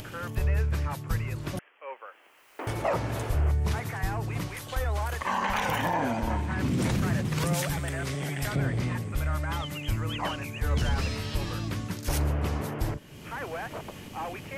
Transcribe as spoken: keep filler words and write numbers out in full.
curved it is and how pretty it looks. Over. Hi, Kyle. We, we play a lot of different sometimes we try to throw M and M's to each other and catch them in our mouths, which is really fun in zero gravity. Over. Hi, Wes. Uh, we can't